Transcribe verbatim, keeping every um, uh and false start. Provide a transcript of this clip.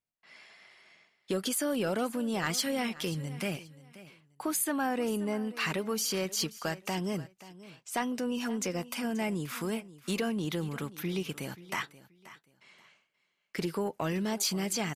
여기서 여러분이 아셔야 할 게 있는데 코스 마을에 있는 바르보 씨의 집과 땅은 쌍둥이 형제가 태어난 이후에 이런 이름으로 불리게 되었다. 그리고 얼마 지나지